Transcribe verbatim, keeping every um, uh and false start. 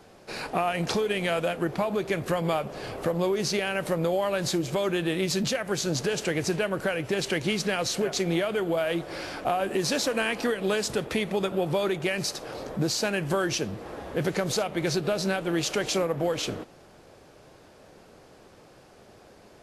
Uh, including uh, that Republican from uh, from Louisiana, from New Orleans, who's voted in. He's in Jefferson's district. It's a Democratic district. He's now switching the other way. Uh, is this an accurate list of people that will vote against the Senate version if it comes up, because it doesn't have the restriction on abortion?